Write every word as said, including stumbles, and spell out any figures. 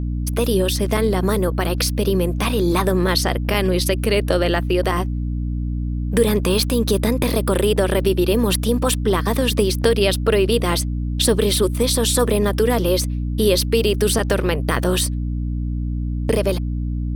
Stereo se dan la mano para experimentar el lado más arcano y secreto de la ciudad. Durante este inquietante recorrido reviviremos tiempos plagados de historias prohibidas sobre sucesos sobrenaturales y espíritus atormentados. Revela